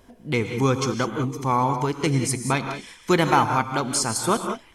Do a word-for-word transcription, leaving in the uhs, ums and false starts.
để vừa chủ động ứng phó với tình hình dịch bệnh, vừa đảm bảo hoạt động sản xuất,